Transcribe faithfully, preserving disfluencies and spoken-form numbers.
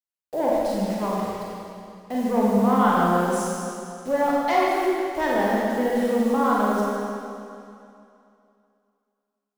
often tried, and Romanos, well, every talent with Romanos